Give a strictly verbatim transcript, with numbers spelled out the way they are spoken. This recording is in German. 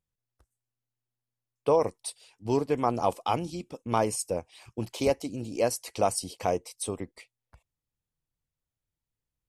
Dort wurde man auf Anhieb Meister und kehrte in die Erstklassigkeit zurück.